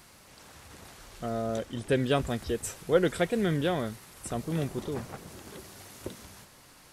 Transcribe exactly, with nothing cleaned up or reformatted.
Euh, il t'aime bien, t'inquiète. Ouais, le Kraken m'aime bien, ouais. C'est un peu mon poteau.